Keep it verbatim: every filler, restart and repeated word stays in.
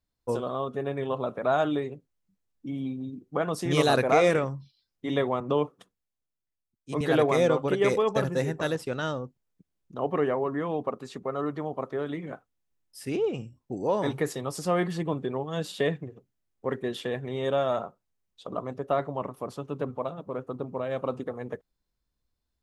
Barcelona no tiene ni los laterales. Y bueno, sí, Ni los el laterales. arquero, Y Lewandowski. y ni el Aunque arquero, Lewandowski ya porque puede Ter Stegen está participar. lesionado. No, pero ya volvió, participó en el último partido de liga. Sí, El jugó. que sí no se sabe si continúa es Chesney, porque Chesney era, solamente estaba como refuerzo esta temporada, pero esta temporada ya prácticamente